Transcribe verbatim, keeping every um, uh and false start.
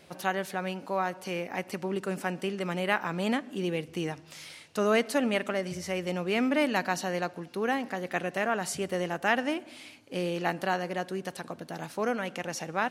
mostrar el flamenco a este, a este público infantil de manera amena y divertida. Todo esto el miércoles dieciséis de noviembre en la Casa de la Cultura, en calle Carretero, a las siete de la tarde. Eh, la entrada es gratuita hasta completar aforo, no hay que reservar.